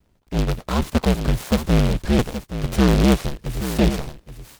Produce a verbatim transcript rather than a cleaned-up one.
and with obstacles in front of the table to turn with it is essential.